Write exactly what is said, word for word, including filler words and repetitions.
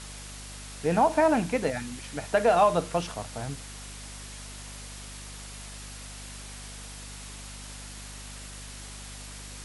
لان هو فعلا كده يعني، مش محتاجه اقعد اتفشخر، فاهم؟